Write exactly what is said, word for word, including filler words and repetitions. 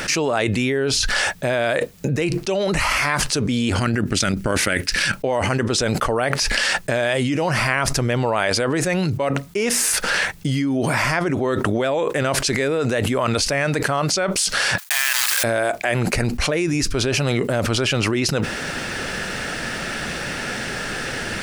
ideas, uh, they don't have to be one hundred percent perfect or one hundred percent correct. Uh, you don't have to memorize everything, but if you have it worked well enough together that you understand the concepts and, uh, and can play these positioning uh, positions reasonably,